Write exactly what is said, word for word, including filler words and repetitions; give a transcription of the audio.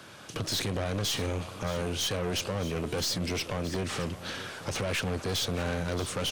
put this game behind us, you know, uh, see how we respond. You know, the best teams respond good from a thrashing like this, and I, I look for us